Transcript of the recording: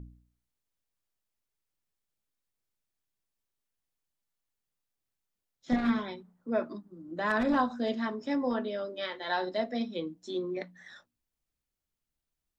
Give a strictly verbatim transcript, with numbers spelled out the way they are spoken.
ใช่แบบอื้อหือดาวที่เราเคยทำแค่โมเดลไงแต่เราจะได้ไปเห็นจริงเนี่ย